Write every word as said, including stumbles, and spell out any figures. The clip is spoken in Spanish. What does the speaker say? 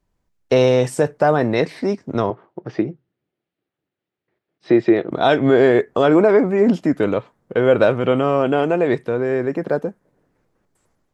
¿Esa estaba en Netflix? No, ¿o sí? Sí, sí. Al- me- alguna vez vi el título, es verdad, pero no, no, no lo he visto. ¿De, de qué trata?